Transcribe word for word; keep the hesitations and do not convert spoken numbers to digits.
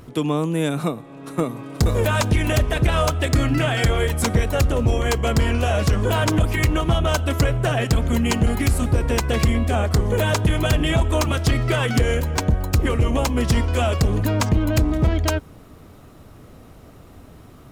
止まんねや垣根高追ってくんない追いつけたと思えばミラージュあの日のままで触れたい特に脱ぎ捨ててた品格あっという間に起こる間違いへ夜は短く